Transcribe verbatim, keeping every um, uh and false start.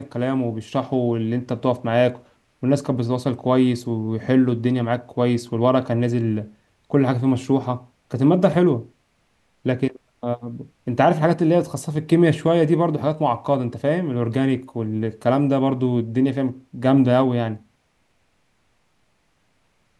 الكلام وبيشرحوا اللي انت بتقف معاك، والناس كانت بتتواصل كويس ويحلوا الدنيا معاك كويس، والورق كان نازل كل حاجة فيه مشروحة، كانت المادة حلوة. لكن آه، انت عارف الحاجات اللي هي بتخصصها في الكيمياء شوية دي برضو حاجات معقدة، انت فاهم، الاورجانيك والكلام ده برضو الدنيا فيها جامدة أوي يعني.